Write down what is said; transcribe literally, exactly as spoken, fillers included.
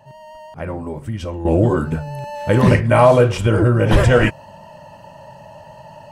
I don't know if he's a lord. I don't acknowledge their hereditary